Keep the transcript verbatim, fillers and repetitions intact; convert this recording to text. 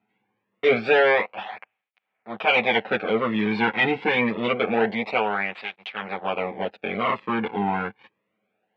Is there, we kind of did a quick overview, is there anything a little bit more detail-oriented in terms of whether what's being offered or